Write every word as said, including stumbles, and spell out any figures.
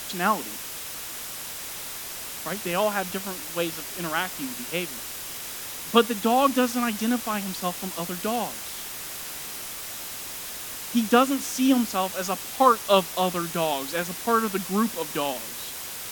personality. Right? They all have different ways of interacting and behaving. But the dog doesn't identify himself from other dogs. He doesn't see himself as a part of other dogs, as a part of the group of dogs.